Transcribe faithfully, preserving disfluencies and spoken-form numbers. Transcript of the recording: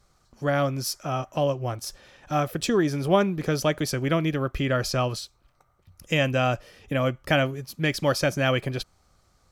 rounds uh, all at once uh, for two reasons. One, because like we said, we don't need to repeat ourselves. And, uh, you know, it kind of it makes more sense now. We can just